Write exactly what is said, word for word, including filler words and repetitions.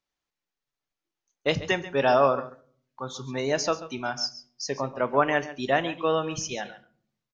Este emperador, con sus medidas óptimas, se contrapone al tiránico Domiciano.